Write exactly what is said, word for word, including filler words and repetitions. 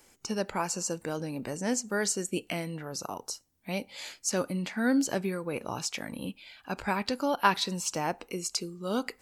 to the process of building a business versus the end result, right? So in terms of your weight loss journey, a practical action step is to look